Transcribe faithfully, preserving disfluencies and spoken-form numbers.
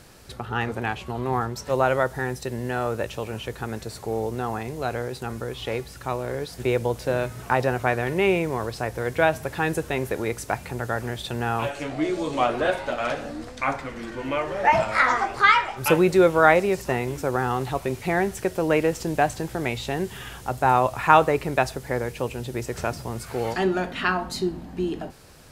behind the national norms. So a lot of our parents didn't know that children should come into school knowing letters, numbers, shapes, colors, be able to identify their name or recite their address, the kinds of things that we expect kindergartners to know. I can read with my left eye, I can read with my right eye. So we do a variety of things around helping parents get the latest and best information about how they can best prepare their children to be successful in school. I learned how to be a